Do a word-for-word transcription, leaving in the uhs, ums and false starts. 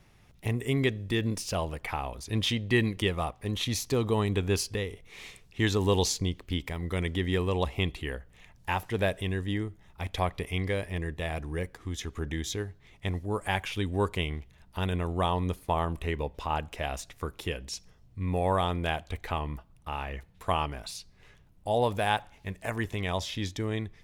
And Inga didn't sell the cows, and she didn't give up, and she's still going to this day. Here's a little sneak peek. I'm going to give you a little hint here. After that interview, I talked to Inga and her dad, Rick, who's her producer, and we're actually working on an Around the Farm Table podcast for kids. More on that to come, I promise. All of that and everything else she's doing